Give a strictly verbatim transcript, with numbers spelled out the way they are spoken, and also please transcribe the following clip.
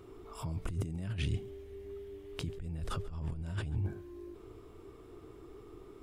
rempli d'énergie qui pénètre par vos narines.